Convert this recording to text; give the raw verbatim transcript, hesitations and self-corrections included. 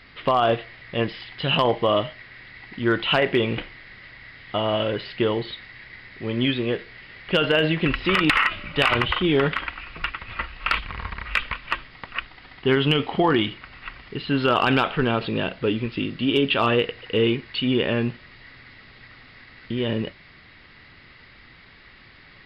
five, and it's to help uh, your typing uh, skills when using it. Because as you can see down here, there's no QWERTY. This is, uh, I'm not pronouncing that, but you can see D H I A T N E N